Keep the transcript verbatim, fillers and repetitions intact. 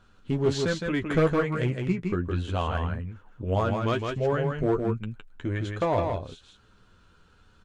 He was simply covering a deeper design, one much more important to his cause.